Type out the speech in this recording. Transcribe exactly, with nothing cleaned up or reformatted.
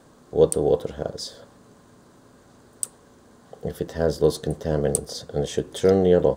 what the water has. If it has those contaminants, and it should turn yellow.